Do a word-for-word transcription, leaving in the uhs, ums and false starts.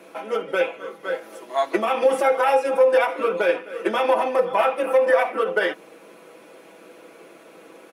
Ahlul Bayt. Imam Musa Kazim from the Ahlul Bayt. Imam Muhammad Baqir from the Ahlul Bayt.